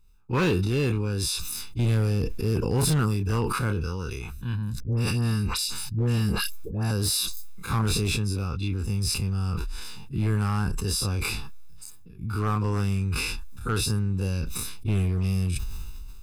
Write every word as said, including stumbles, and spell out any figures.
what it did was, you know, it, it ultimately built credibility. Mm-hmm. And then as conversations about deeper things came up, you're not this like grumbling person that, you know, you're managed